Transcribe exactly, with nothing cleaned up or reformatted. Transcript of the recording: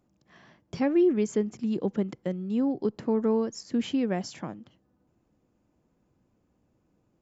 Terry recently opened a new Ootoro Sushi Restaurant